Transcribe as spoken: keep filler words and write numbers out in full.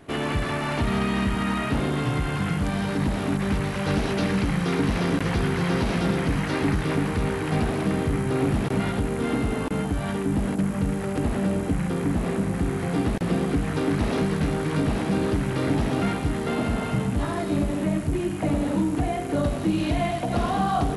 Nadie resiste un beso directo.